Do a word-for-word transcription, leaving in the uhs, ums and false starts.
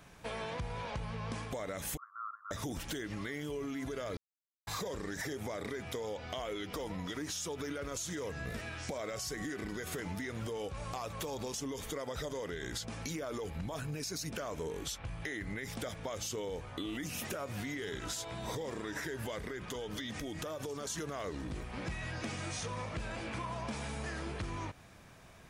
Para ajuste neoliberal. Jorge Barreto al Congreso de la Nación para seguir defendiendo a todos los trabajadores y a los más necesitados. En estas PASO, lista diez, Jorge Barreto, diputado nacional.